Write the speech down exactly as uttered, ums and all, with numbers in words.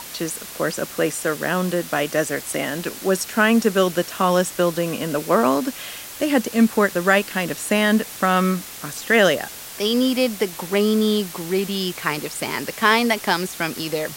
which is, of course, a place surrounded by desert sand, was trying to build the tallest building in the world, they had to import the right kind of sand from Australia. They needed the grainy, gritty kind of sand, the kind that comes from either